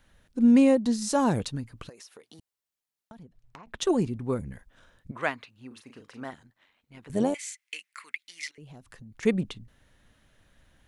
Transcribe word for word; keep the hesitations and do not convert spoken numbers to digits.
The mere desire to make a place for evil might have actuated Werner, granting he was the guilty man. Nevertheless, it could easily have contributed.